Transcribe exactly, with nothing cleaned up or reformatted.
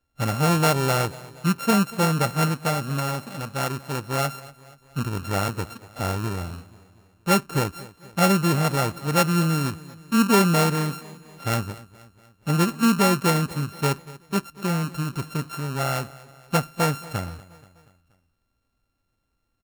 and a whole lot of love, you transformed one hundred thousand miles and a body full of rust into a drive that's all your own. Brake kits, L E D headlights, whatever you need, eBay Motors has it. And with eBay Guaranteed Fit, it's guaranteed to fit your ride the first time.